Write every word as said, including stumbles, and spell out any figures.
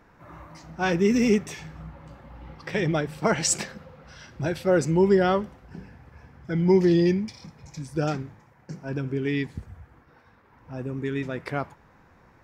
I did it. Okay, my first, my first moving out and moving in is done. I don't believe, I don't believe I crap.